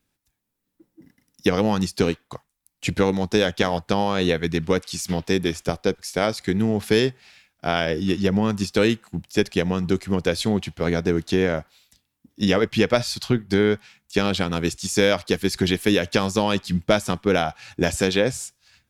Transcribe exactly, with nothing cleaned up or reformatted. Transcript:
il y a vraiment un historique, quoi. Tu peux remonter à quarante ans et il y avait des boîtes qui se montaient, des startups, et cetera. Ce que nous, on fait, euh, il y, y a moins d'historique ou peut-être qu'il y a moins de documentation où tu peux regarder, OK, euh, y a, et puis il n'y a pas ce truc de, tiens, j'ai un investisseur qui a fait ce que j'ai fait il y a quinze ans et qui me passe un peu la, la sagesse.